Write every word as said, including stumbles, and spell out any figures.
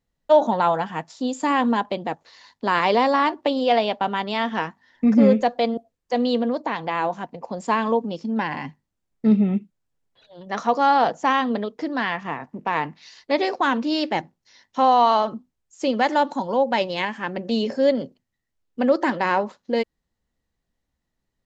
โลกของเรานะคะ ที่สร้างมาเป็นแบบหลายล้าน ๆ ปี อะไรอะ ประมาณเนี้ยค่ะ คอือฮืึ อจะเป็น จะมีมนุษย์ต่างดาวค่ะ เป็นคนสร้างโลกนี้ขึ้นมา อือฮึ อืม แล้วเขาก็สร้างมนุษย์ขึ้นมาค่ะคุณปาน แล้วด้วยความที่แบบพอสิ่งแวดล้อมของโลกใบเนี้ยค่ะ มันดีขึ้น มนุษย์ต่างดาวเลย